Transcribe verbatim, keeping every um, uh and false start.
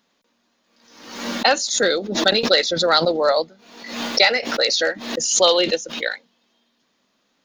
As true with many glaciers around the world, Gannett Glacier is slowly disappearing.